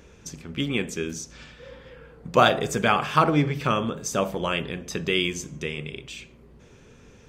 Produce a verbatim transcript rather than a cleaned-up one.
It's conveniences, but it's about how do we become self-reliant in today's day and age.